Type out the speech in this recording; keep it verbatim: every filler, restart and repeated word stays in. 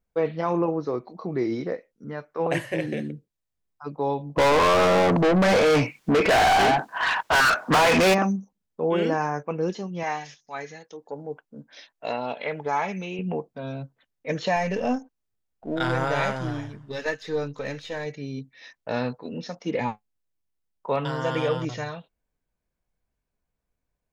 Quen nhau lâu rồi cũng không để ý đấy. Nhà tôi thì à, gồm có bố mẹ với cả Ừ. à, ba anh em. Tôi Ừ. là con lớn trong nhà. Ngoài ra tôi có một ờ, em gái với một ờ, em trai nữa. Cu em gái thì À. vừa ra trường, còn em trai thì ờ, cũng sắp thi đại học. Còn gia đình ông thì À. sao?